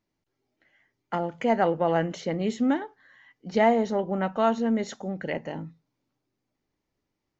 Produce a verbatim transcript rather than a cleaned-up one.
El què del valencianisme ja és alguna cosa més concreta.